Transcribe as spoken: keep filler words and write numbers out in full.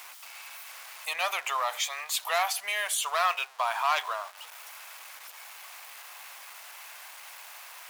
In other directions, Grasmere is surrounded by high ground.